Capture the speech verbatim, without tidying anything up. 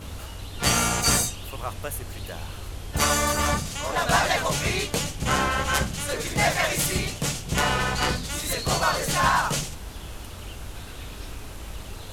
Faudra repasser plus tard. On n'a pas bien compris ce qu'il venait faire ici. Si c'est pour voir les stars.